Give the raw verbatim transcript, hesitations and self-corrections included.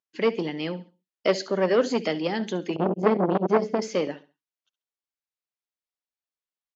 fred i la neu, els corredors italians utilitzen mitges de seda.